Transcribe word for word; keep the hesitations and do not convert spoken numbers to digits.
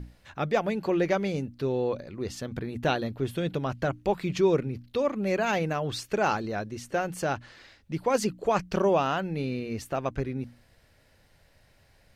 Abbiamo in collegamento, lui è sempre in Italia in questo momento, ma tra pochi giorni tornerà in Australia a distanza di quasi quattro anni, stava per iniziare